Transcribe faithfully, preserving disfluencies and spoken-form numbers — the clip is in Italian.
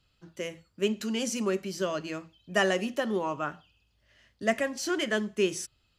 Ventunesimo episodio, dalla vita nuova. La canzone dantesca